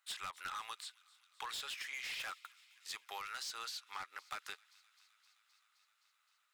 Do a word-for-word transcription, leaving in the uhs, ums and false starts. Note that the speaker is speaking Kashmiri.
چھِ لبنہٕ آمٕژ پُلسَس چھُ یہِ شک زِ بولنس ٲس مرنہٕ پتہٕ